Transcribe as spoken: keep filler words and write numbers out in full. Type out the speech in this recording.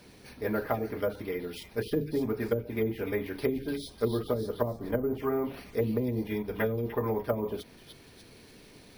and narcotic investigators, assisting with the investigation of major cases, oversight of the property and evidence room, and managing the Maryland Criminal Intelligence